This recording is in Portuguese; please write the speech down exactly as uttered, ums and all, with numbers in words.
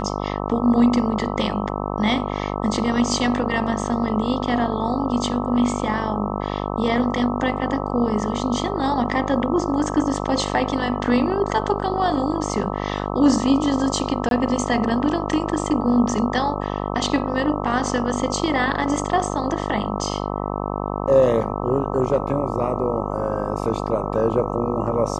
por muito e muito tempo, né? Antigamente tinha programação ali que era longa e tinha um comercial, e era um tempo para cada coisa. Hoje em dia não, a cada duas músicas do Spotify que não é premium tá tocando um anúncio. Os vídeos do TikTok e do Instagram duram trinta segundos, então acho que o primeiro passo é você tirar a distração da frente. É, eu, eu já tenho usado é, essa estratégia com relação